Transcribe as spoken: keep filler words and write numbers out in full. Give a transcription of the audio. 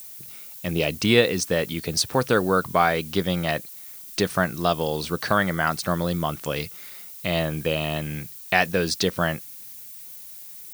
And the idea is that you can support their work by giving at different levels, recurring amounts, normally monthly. And then at those different